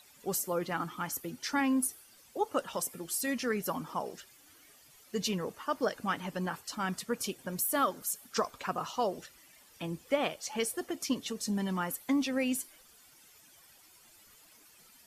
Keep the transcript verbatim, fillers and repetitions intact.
or slow down high-speed trains, or put hospital surgeries on hold. The general public might have enough time to protect themselves, drop, cover, hold, and that has the potential to minimise injuries